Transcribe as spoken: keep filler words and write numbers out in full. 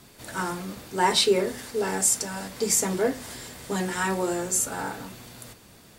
Um, last year, last uh, December, when I was uh,